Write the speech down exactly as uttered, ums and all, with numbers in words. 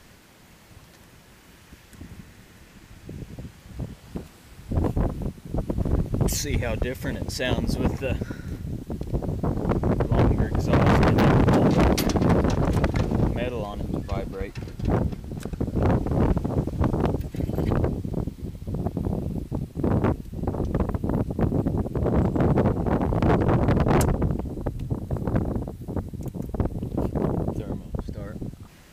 See how different it sounds with the longer exhaust and the metal on it to vibrate.